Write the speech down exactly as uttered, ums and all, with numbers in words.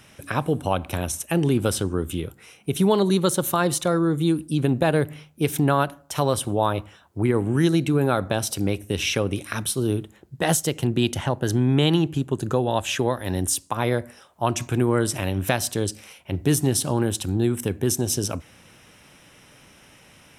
Apple Podcasts and leave us a review. If you want to leave us a five-star review, even better. If not, tell us why. We are really doing our best to make this show the absolute best it can be to help as many people to go offshore and inspire entrepreneurs and investors and business owners to move their businesses.